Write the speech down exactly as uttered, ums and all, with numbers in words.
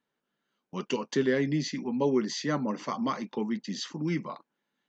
O to tele ai nisi ua maua le siama o le wha mai COVID nineteen.